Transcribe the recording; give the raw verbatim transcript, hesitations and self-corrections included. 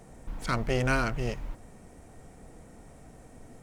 สามปีหน้าพี่